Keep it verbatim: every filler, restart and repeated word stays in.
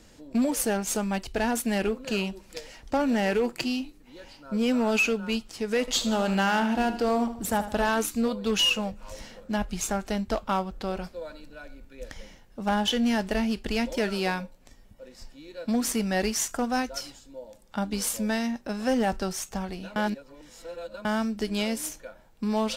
Musel som mať prázdne ruky. Plné ruky nemôžu byť večnou náhradou za prázdnu dušu, napísal tento autor. Vážení a drahí priatelia, musíme riskovať, aby sme veľa dostali. A nám dnes môže